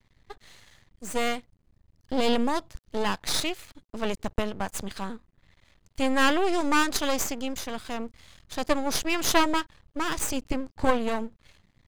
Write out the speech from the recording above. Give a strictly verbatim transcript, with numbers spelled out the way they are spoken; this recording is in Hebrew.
זה ללמוד להקשיב ולטפל בעצמך. תנהלו יומן של ההישגים שלכם, שאתם רושמים שם מה עשיתם כל יום.